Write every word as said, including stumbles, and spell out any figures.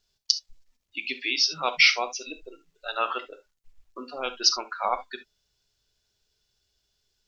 Die Gefäße haben schwarze Lippen mit einer Rille unterhalb des konkav